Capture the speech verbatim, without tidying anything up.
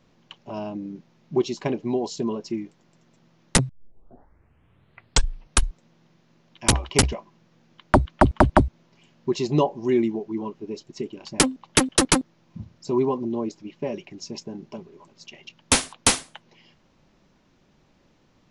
um, which is kind of more similar to our kick drum, which is not really what we want for this particular sound. So we want the noise to be fairly consistent, don't really want it to change.